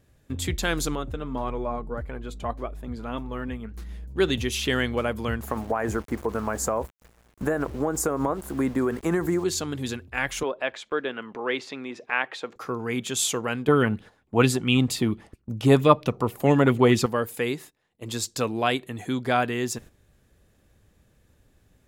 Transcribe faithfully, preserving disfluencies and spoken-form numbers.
And two times a month in a monologue where I kind of just talk about things that I'm learning and really just sharing what I've learned from wiser people than myself. Then once a month, we do an interview with someone who's an actual expert in embracing these acts of courageous surrender and what does it mean to give up the performative ways of our faith and just delight in who God is.